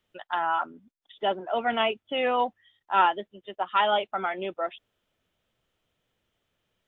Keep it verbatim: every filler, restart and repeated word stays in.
Um, she does an overnight too. Uh, this is just a highlight from our new brochure.